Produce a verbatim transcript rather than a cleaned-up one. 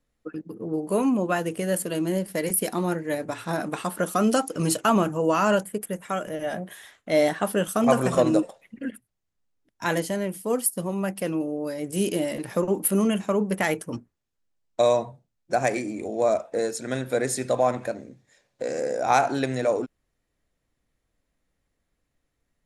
وجم وبعد كده سليمان الفارسي أمر بح- بحفر خندق. مش أمر، هو عرض فكرة ح- آه، آه، حفر حفر الخندق عشان الخندق. علشان الفرس هم كانوا دي آه، الحروب، فنون الحروب بتاعتهم. اه، ده حقيقي. هو آه، سليمان الفارسي طبعا كان آه، عقل من العقول